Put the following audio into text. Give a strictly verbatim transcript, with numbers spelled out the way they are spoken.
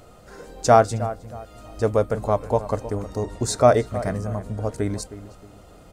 charging जब weapon को आप कॉक करते हो तो उसका एक मैकेनिज्म आपको बहुत रियलिस्टिक